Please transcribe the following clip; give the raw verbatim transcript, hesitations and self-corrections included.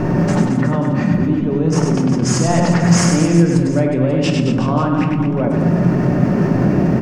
become legalistic and to set standards and regulations upon people who have